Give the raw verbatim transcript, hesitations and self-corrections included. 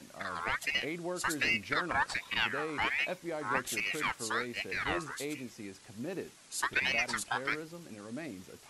of aid workers and journalists. Today, F B I Director Chris Ferre said his agency is committed to combating terrorism, and it remains a